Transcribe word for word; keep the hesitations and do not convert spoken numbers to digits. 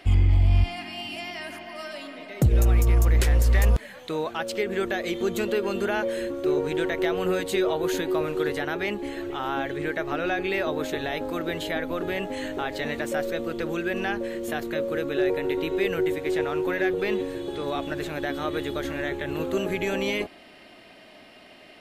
তো আজকের ভিডিওটা এই পর্যন্তই বন্ধুরা। তো ভিডিওটা কেমন হয়েছে অবশ্যই কমেন্ট করে জানাবেন, আর ভিডিওটা ভালো লাগলে অবশ্যই লাইক করবেন, শেয়ার করবেন, আর চ্যানেলটা সাবস্ক্রাইব করতে ভুলবেন না। সাবস্ক্রাইব করে বেল আইকনটি টিপে নোটিফিকেশন অন করে রাখবেন। তো আপনাদের সঙ্গে দেখা হবে যোগাসনের একটা নতুন ভিডিও নিয়ে।